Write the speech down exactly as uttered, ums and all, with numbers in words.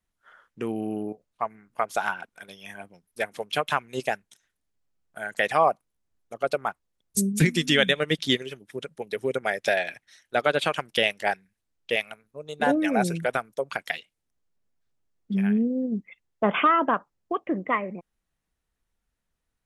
ดูความความสะอาดอะไรเงี้ยครับผมอย่างผมชอบทำนี่กันเอ่อไก่ทอดแล้วก็จะหมักอืซึ่งจริงๆวันนี้มันมไม่กินไม่ใช่ผมพูดผมจะพูดทำไมแต่แล้วก็จะชอบทำแกงกันแกงนู่นนี่อืนั่นอย่างล่าสุดก็มทำต้มข่าไก่อืใช่มแต่ถ้าแบบพูดถึงไก่เนี่ย